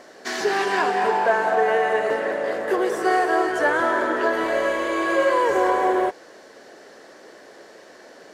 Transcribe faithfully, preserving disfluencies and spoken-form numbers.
Shut up about it. Can we settle down, please?